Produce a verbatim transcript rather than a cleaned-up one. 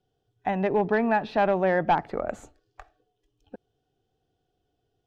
and it will bring that shadow layer back to us.